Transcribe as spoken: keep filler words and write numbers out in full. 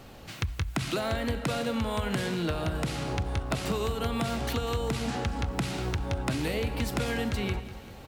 Blinded by the morning light, I put on my clothes, a naked's burning deep.